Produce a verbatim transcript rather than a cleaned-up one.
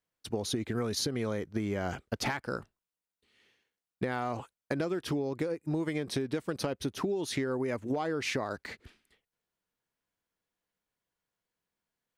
so you can really simulate the uh, attacker. Now, another tool, moving into different types of tools here, we have Wireshark.